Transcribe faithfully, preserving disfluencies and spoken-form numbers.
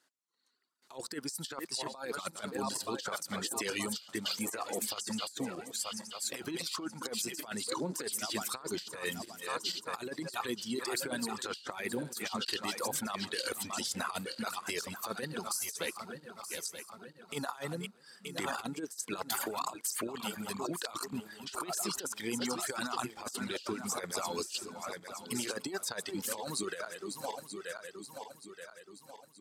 Auch der wissenschaftliche Beirat beim Bundeswirtschaftsministerium stimmt dieser Auffassung zu. Er will die Schuldenbremse zwar nicht grundsätzlich in Frage stellen, allerdings plädiert er für eine Unterscheidung zwischen Kreditaufnahmen der öffentlichen Hand nach deren Verwendungszweck. In einem dem Handelsblatt vorab vorliegenden Gutachten spricht sich das Gremium für eine Anpassung der Schuldenbremse aus. In ihrer derzeitigen Form, so der